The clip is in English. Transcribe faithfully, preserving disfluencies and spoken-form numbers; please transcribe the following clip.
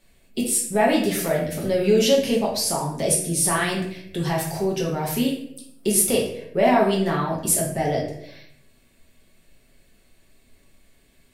It's very different from the usual K-pop song that is designed to have choreography. Instead, Where Are We Now is a ballad.